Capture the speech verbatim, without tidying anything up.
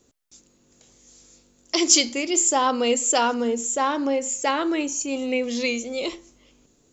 а четыре самые самые самые самые сильные в жизни